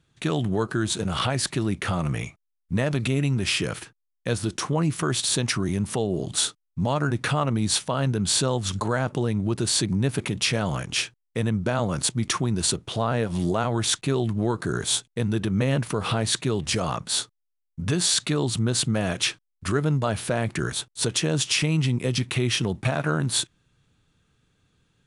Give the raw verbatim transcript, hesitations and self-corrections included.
skilled workers in a high-skill economy, navigating the shift. As the twenty-first century unfolds, modern economies find themselves grappling with a significant challenge, an imbalance between the supply of lower-skilled workers and the demand for high-skilled jobs. This skills mismatch, driven by factors such as changing educational patterns,